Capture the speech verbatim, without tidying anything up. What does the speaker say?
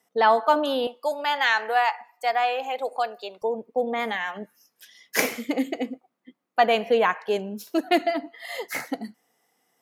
แล้วก็มีกุ้งแม่น้ำด้วยจะได้ให้ทุกคนกินกุ้งกุ้งแม่น้ำ ประเด็นคืออยากกิน